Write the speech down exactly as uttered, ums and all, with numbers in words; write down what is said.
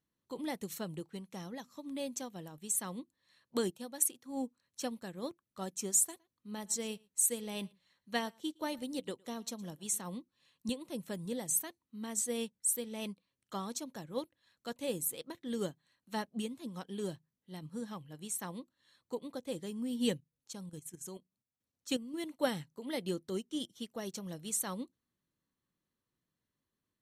cũng là thực phẩm được khuyến cáo là không nên cho vào lò vi sóng. Bởi theo bác sĩ Thu, trong cà rốt có chứa sắt, magie, selen và khi quay với nhiệt độ cao trong lò vi sóng, những thành phần như là sắt, magie, selen có trong cà rốt có thể dễ bắt lửa và biến thành ngọn lửa, làm hư hỏng lò vi sóng, cũng có thể gây nguy hiểm cho người sử dụng. Trứng nguyên quả cũng là điều tối kỵ khi quay trong lò vi sóng.